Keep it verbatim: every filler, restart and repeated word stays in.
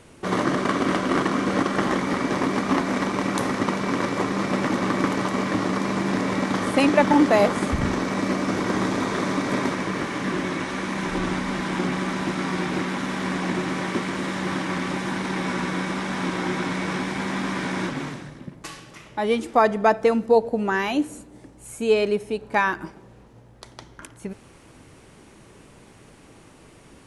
Sempre acontece. A gente pode bater um pouco mais, se ele ficar... Se...